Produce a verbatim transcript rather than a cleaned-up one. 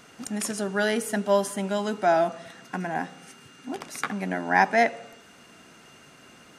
And this is a really simple single loop bow. I'm gonna, whoops, I'm gonna wrap it